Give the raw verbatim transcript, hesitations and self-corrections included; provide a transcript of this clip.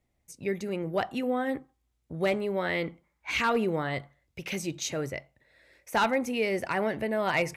You're doing what you want, when you want, how you want, because you chose it. Sovereignty is, I want vanilla ice